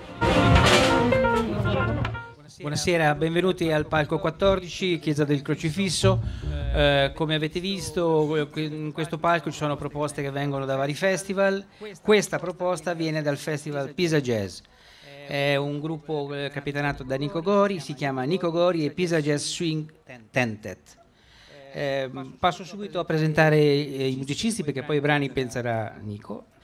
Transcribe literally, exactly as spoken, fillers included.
Buonasera, benvenuti al palco quattordici, Chiesa del Crocifisso. Eh, come avete visto, in questo palco ci sono proposte che vengono da vari festival. Questa proposta viene dal Festival Pisa Jazz. È un gruppo capitanato da Nico Gori, si chiama Nico Gori e Pisa Jazz Swing Tentet. Eh, passo subito a presentare i musicisti perché poi i brani penserà Nico.